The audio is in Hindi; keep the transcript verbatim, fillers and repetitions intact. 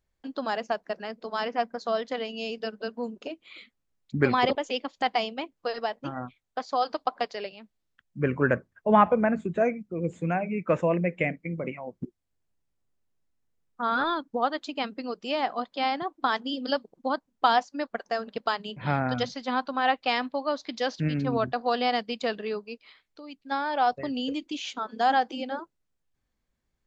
तुम्हारे साथ करना है, तुम्हारे साथ कसौल चलेंगे इधर उधर घूम के। तुम्हारे बिल्कुल। पास एक हफ्ता टाइम है, कोई बात नहीं। हाँ कसौल तो पक्का चलेंगे। बिल्कुल डन। और वहां पे मैंने सोचा है कि सुना है कि कसौल में कैंपिंग बढ़िया होती हाँ बहुत अच्छी कैंपिंग होती है, और क्या है ना, पानी मतलब बहुत पास में पड़ता है उनके पानी। है। तो हाँ। जैसे जहां तुम्हारा कैंप होगा उसके जस्ट पीछे हम्म। वाटरफॉल या नदी चल रही होगी। तो इतना रात को सही। नींद इतनी शानदार आती है ना।